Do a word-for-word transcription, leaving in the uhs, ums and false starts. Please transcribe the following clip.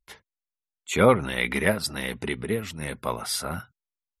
Черная грязная прибрежная полоса,